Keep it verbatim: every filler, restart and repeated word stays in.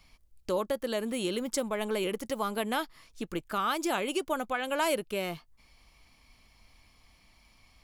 தோட்டத்துல இருந்து எலுமிச்சம் பழங்கள எடுத்துட்டு வாங்கன்னா, இப்படி காஞ்சு அழுகிப் போன பழங்களா இருக்கே.